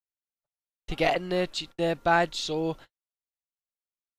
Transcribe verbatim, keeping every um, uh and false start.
to get in the, the badge, so